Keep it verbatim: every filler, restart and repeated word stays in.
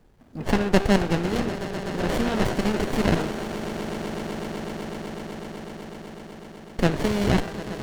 الفيلم ده كان جميل وفيه ممثلين كتير قوي. كان فيه